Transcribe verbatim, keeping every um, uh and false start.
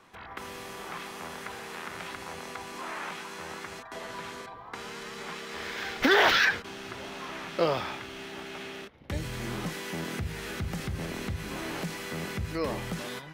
Ugh. Thank you. Ugh.